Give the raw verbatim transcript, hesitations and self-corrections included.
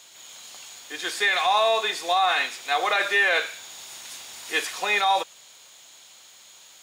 You're just seeing all these lines. Now what I did is clean all the